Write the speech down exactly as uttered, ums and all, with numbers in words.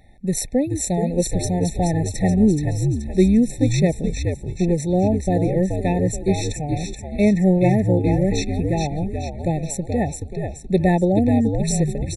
The spring sun was personified as Tammuz, the youthful shepherd who was loved by the earth goddess Ishtar and her rival Eresh-ki-gal, goddess of death. The Babylonian Persephone